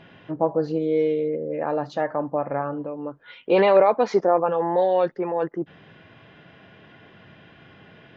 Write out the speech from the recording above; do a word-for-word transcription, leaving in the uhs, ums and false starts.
un po' così alla cieca, un po' a random. In Europa si trovano molti, molti